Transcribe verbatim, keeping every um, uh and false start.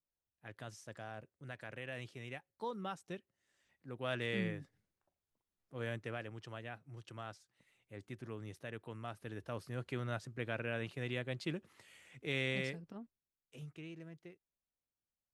alcances a sacar una carrera de ingeniería con máster, lo cual es, mm. obviamente vale mucho más, ya, mucho más el título universitario con máster de Estados Unidos que una simple carrera de ingeniería acá en Chile. Eh, Exacto. E increíblemente